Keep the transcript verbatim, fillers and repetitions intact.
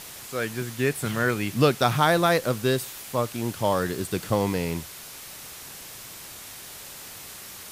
It's like, just gets him early. Look, the highlight of this fucking card is the co-main.